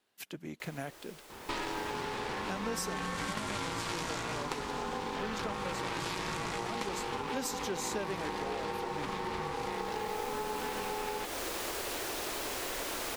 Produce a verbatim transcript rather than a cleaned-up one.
to be connected. And listen, please don't miss it. I'm just, this is just setting a goal for me.